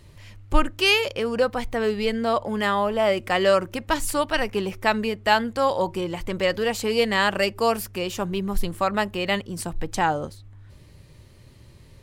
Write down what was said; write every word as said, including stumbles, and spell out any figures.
¿Por qué Europa está viviendo una ola de calor? ¿Qué pasó para que les cambie tanto o que las temperaturas lleguen a récords que ellos mismos informan que eran insospechados?